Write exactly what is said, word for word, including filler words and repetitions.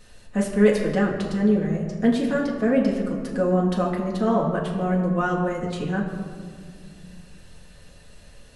Her spirits were damped at any rate, and she found it very difficult to go on talking at all, much more in the wild way that she had.